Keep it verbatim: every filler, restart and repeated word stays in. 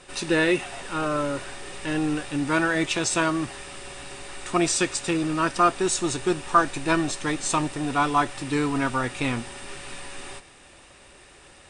today uh, in Inventor H S M twenty sixteen, and I thought this was a good part to demonstrate something that I like to do whenever I can.